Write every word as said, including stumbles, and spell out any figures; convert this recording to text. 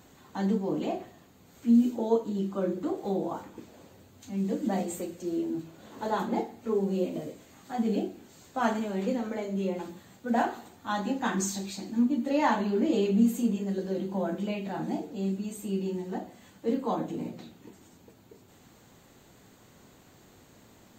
അതുപോലെ P O equal to O R രണ്ടും bisect ചെയ്യുന്നു. അതാണ് പ്രൂവ് ചെയ്യേണ്ടത്. അതിന് അപ്പൊ അതിനുവേണ്ടി നമ്മൾ എന്ത് ചെയ്യണം? ഇവിടെ ആദ്യം കൺസ്ട്രക്ഷൻ നമുക്ക് ഇത്രയും അറിയുള്ളൂ. എ ബി സി ഡി എന്നുള്ളത് ഒരു കോർഡിനേറ്റർ ആണ്. എ ബി സി ഡി എന്നുള്ള ഒരു കോർഡിനേറ്റർ.